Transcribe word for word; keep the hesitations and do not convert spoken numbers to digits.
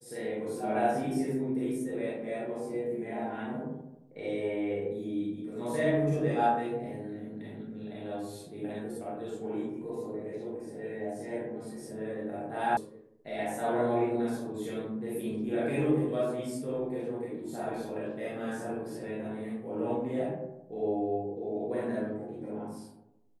Eh, pues la verdad sí, sí es muy triste ver- verlo así de primera mano. Eh, y, y, pues no sé, hay mucho debate en, en, en, en los diferentes partidos políticos sobre qué es lo que se debe de hacer, cómo es que se debe de tratar. Eh, hasta ahora no ha habido una solución definitiva. ¿Qué es lo que tú has visto? ¿Qué es lo que tú sabes sobre el tema? ¿Es algo que se ve también en Colombia? O, o cuéntame un poquito más.